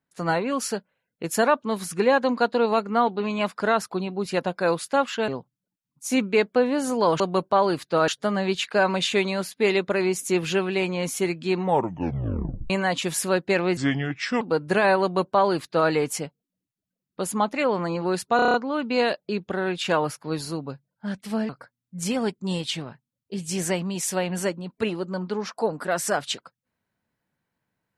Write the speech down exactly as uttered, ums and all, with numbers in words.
остановился и, царапнув взглядом, который вогнал бы меня в краску, не будь я такая уставшая, «Тебе повезло, чтобы полы в то, что новичкам еще не успели провести вживление серьги Морган. Иначе в свой первый день учебы драила бы полы в туалете». Посмотрела на него из-под лобья и прорычала сквозь зубы. «Отваль, делать нечего. Иди займись своим заднеприводным дружком, красавчик».